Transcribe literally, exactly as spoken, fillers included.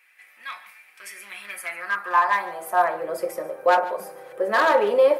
No, entonces imagínense, había una plaga en esa, yo no sé, sección de cuerpos. Pues nada, vine,